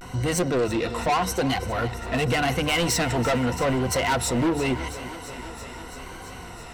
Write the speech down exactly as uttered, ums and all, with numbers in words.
visibility across the network. And again, I think any central government authority would say absolutely.